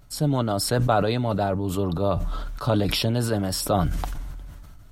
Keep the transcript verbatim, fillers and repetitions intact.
لباس مناسب برای مادربزرگا، کالکشن زمستان